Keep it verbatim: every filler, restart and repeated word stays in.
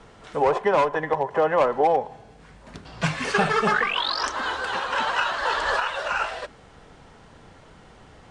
멋있게 나올 테니까 걱정하지 말고.